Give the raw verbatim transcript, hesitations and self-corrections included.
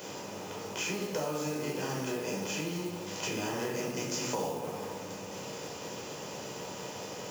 three thousand eight hundred three, three hundred eighty-four.